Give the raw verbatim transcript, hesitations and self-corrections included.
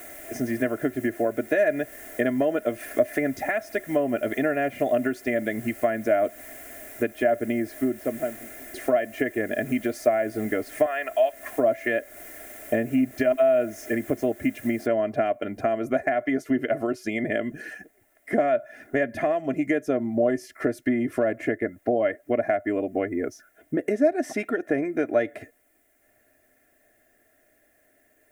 since he's never cooked it before. But then, in a moment of a fantastic moment of international understanding, he finds out that Japanese food sometimes is fried chicken, and he just sighs and goes, "Fine, I'll crush it." And he does, and he puts a little peach miso on top, and Tom is the happiest we've ever seen him. God, man, Tom, when he gets a moist, crispy fried chicken, boy, what a happy little boy he is. Is that a secret thing that, like,